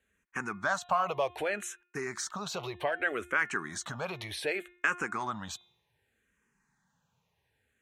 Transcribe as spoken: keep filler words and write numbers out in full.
And the best part about Quince, they exclusively partner with factories committed to safe, ethical, and responsible.